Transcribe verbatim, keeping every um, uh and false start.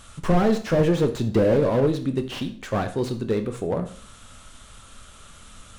Prized treasures of today always be the cheap trifles of the day before.